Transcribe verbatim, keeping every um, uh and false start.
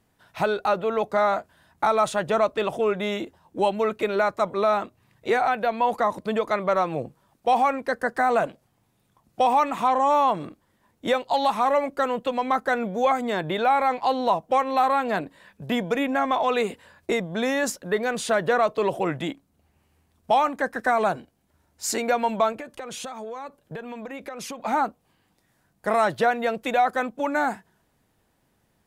Hal adulluka ala syajaratil khuldi wa mulkin la tabla. Ya Adam, maukah aku tunjukkan padamu pohon kekekalan, pohon haram yang Allah haramkan untuk memakan buahnya, dilarang Allah, pohon larangan, diberi nama oleh iblis dengan syajaratul khuldi, pohon kekekalan, sehingga membangkitkan syahwat dan memberikan syubhat. Kerajaan yang tidak akan punah.